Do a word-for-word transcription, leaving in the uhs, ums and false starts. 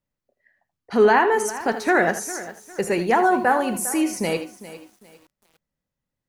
Pelamis platurus is a yellow-bellied sea snake.